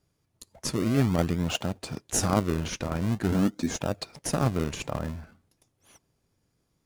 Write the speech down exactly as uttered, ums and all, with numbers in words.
Zur ehemaligen Stadt Zavelstein gehört die Stadt Zavelstein.